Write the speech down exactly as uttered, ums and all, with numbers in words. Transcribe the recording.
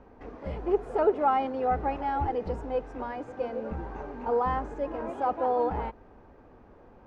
It's so dry in New York right now, and it just makes my skin elastic and supple. And